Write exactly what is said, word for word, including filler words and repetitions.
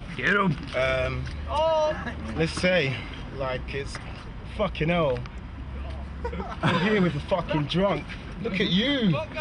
Get him. Um, oh. Let's say, like, it's fucking hell. I'm here with a fucking drunk. Look at you.